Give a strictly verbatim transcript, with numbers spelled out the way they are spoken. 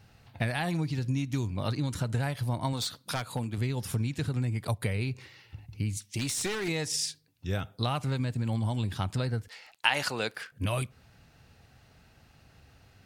En eigenlijk moet je dat niet doen. Maar als iemand gaat dreigen van anders ga ik gewoon de wereld vernietigen, dan denk ik, oké, okay, he's, he's serious. Ja. Laten we met hem in onderhandeling gaan. Terwijl dat eigenlijk nooit